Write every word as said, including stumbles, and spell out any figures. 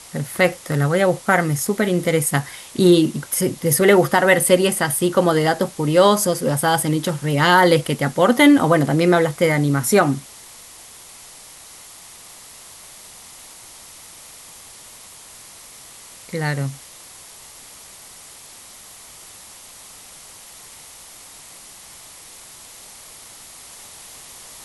Perfecto, la voy a buscar, me súper interesa. ¿Y se- te suele gustar ver series así como de datos curiosos, basadas en hechos reales que te aporten? O bueno, también me hablaste de animación. Claro.